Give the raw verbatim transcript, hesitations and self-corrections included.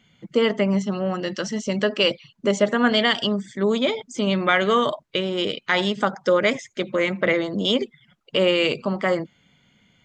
meterte en ese mundo. Entonces siento que de cierta manera influye, sin embargo, eh, hay factores que pueden prevenir, eh, como que